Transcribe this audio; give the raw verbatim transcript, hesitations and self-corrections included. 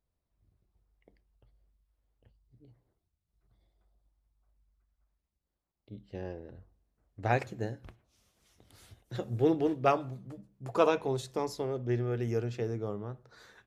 Yani belki de bunu, bunu ben bu, bu, bu kadar konuştuktan sonra benim öyle yarın şeyde görmen